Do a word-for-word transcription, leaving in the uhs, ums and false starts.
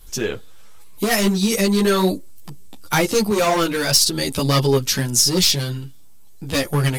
too. Yeah, and you, and you know, I think we all underestimate the level of transition that we're going to